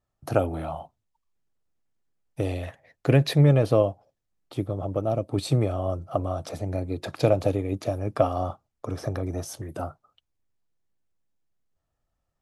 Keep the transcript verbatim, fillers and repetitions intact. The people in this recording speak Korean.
더라고요. 네. 그런 측면에서 지금 한번 알아보시면 아마 제 생각에 적절한 자리가 있지 않을까 그렇게 생각이 됐습니다.